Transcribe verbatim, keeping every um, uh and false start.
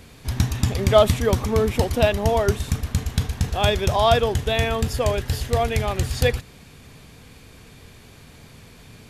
Industrial commercial ten horse. I have it idled down so it's running on a six.